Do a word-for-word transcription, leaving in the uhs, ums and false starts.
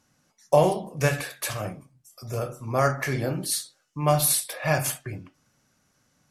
All that time the Martians must have been.